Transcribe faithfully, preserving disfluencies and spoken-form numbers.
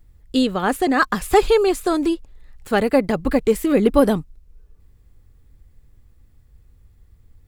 ఈ వాసన అసహ్యమేస్తోంది. త్వరగా డబ్బు కట్టేసి వెళ్ళిపోదాం.